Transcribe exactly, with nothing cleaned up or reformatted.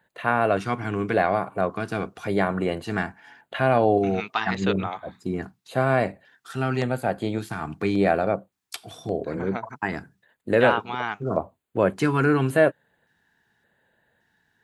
ถ้าเราชอบทางนู้นไปแล้วอะเราก็จะแบบพยายามเรียนใช่ไหมถ้าเราอือฮึไปพยายามให้สุดเนาะ เรียนภาษาจีนอะใช่คือเราเรียนภาษาจีนอยู่สามปีอะแล้วแบบโอ้โฮมันไม่ได้ อะแล้วแบบยากมาก เหรอ我叫我的龙 แซ่บ